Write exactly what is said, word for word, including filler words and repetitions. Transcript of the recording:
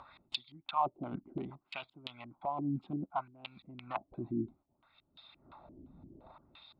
the Utah territory, settling in Farmington and then in Nipissing.